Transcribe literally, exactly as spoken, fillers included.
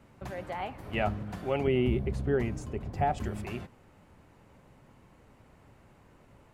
Over a day? Yeah. When we experienced the catastrophe,